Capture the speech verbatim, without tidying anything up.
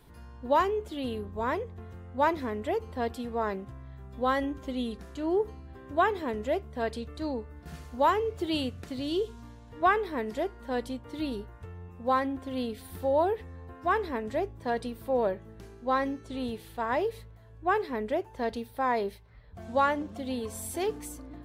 one three one, one hundred thirty-one. one three two, one hundred thirty-two. one three three, one hundred thirty-three. one three four, one hundred thirty-four. one three five, one hundred thirty-five. one three six,